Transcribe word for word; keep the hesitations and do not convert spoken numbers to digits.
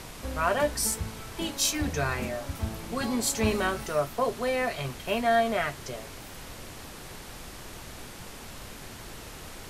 Products: the Chew Dryer, Wooden Stream Outdoor Footwear, and Canine Active.